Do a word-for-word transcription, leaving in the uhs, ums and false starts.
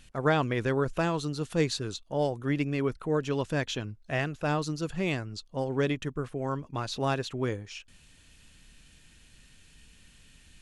Around me there were thousands of faces, all greeting me with cordial affection, and thousands of hands, all ready to perform my slightest wish.